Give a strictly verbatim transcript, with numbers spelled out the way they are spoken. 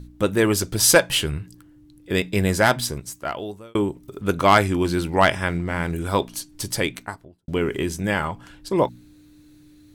but there is a perception in his absence that although the guy who was his right-hand man who helped to take Apple to where it is now, it's a lot